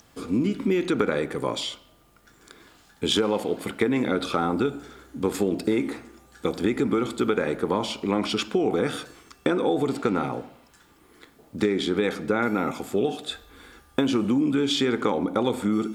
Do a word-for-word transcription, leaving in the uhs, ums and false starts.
niet meer te bereiken was. Zelf op verkenning uitgaande bevond ik dat Wickenburg te bereiken was langs de spoorweg en over het kanaal. Deze weg daarna gevolgd en zodoende circa om elf uur